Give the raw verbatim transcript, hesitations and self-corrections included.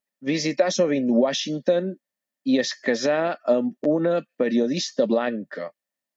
Visità sovint Washington i es casà amb una periodista blanca.